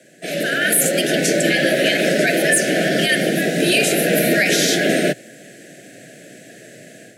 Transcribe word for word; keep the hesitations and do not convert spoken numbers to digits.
Fast to the kitchen table, we're going to cook breakfast. We're going to cook beautiful, fresh